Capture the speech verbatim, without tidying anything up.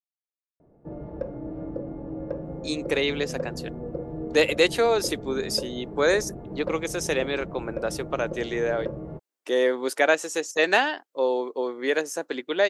Increíble esa canción. De, de hecho, si, si puedes, yo creo que esa sería mi recomendación para ti el día de hoy. Que buscaras esa escena o, o vieras esa película